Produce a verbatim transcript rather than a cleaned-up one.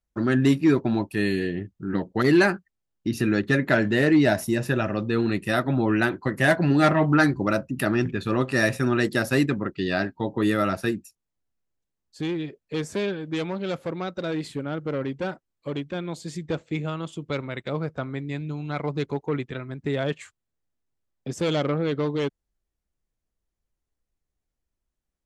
forma el líquido como que lo cuela y se lo echa al caldero y así hace el arroz de una y queda como blanco, queda como un arroz blanco prácticamente, solo que a ese no le echa aceite porque ya el coco lleva el aceite. Sí, ese, digamos que la forma tradicional, pero ahorita, ahorita no sé si te has fijado en los supermercados que están vendiendo un arroz de coco literalmente ya hecho. Ese es el arroz de coco que